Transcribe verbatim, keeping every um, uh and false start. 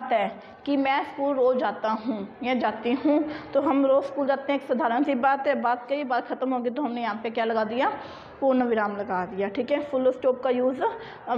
है कि मैं स्कूल रोज़ जाता हूँ या जाती हूँ, तो हम रोज़ स्कूल जाते हैं, एक साधारण सी बात है। बात कई बार ख़त्म होगी तो हमने यहाँ पे क्या लगा दिया, पूर्ण विराम लगा दिया। ठीक है, फुल स्टॉप का यूज़